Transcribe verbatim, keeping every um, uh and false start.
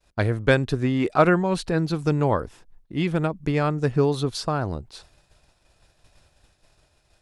I have been to the uttermost ends of the north, even up beyond the hills of silence.